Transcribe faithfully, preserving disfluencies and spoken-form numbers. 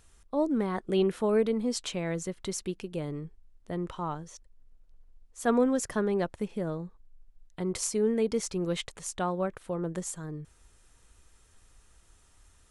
Old Matt leaned forward in his chair as if to speak again, then paused. Someone was coming up the hill, and soon they distinguished the stalwart form of the son.